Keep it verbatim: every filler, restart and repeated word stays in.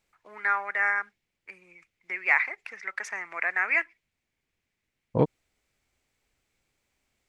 una hora eh, de viaje, que es lo que se demora en avión.